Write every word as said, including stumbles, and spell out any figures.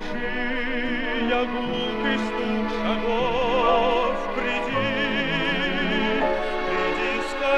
Чья гулкий стук шагов, приди, приди скорей.